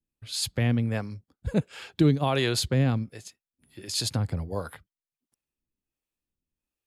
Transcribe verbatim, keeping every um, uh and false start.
spamming them, doing audio spam, it's, it's just not going to work.